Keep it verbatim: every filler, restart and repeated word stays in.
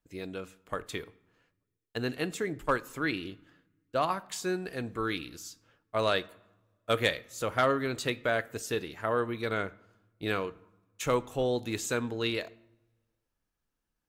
at the end of part two. And then entering part three, Dockson and Breeze are like, okay, so how are we going to take back the city? How are we going to, you know, chokehold the assembly